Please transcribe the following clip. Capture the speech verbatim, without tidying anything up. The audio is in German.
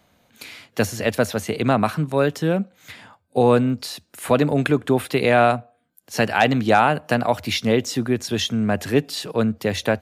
Das ist etwas, was er immer machen wollte. Und vor dem Unglück durfte er seit einem Jahr dann auch die Schnellzüge zwischen Madrid und der Stadt